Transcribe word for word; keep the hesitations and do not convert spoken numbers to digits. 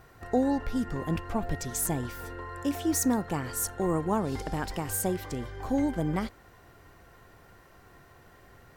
All people and property safe. If you smell gas or are worried about gas safety, call the National